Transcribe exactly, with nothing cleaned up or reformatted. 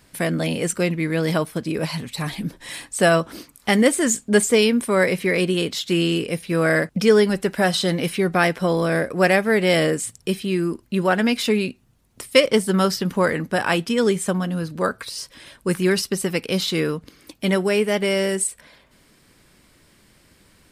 friendly is going to be really helpful to you ahead of time. So, and this is the same for if you're A D H D, if you're dealing with depression, if you're bipolar, whatever it is, if you, you want to make sure you, fit is the most important, but ideally someone who has worked with your specific issue in a way that is